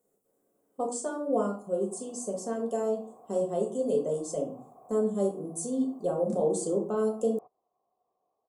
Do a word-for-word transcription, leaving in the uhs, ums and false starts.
學生話佢知石山街係喺堅尼地城，但係唔知有冇小巴經。